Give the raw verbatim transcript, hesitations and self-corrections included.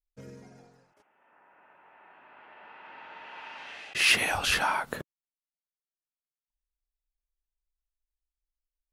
Shell shock.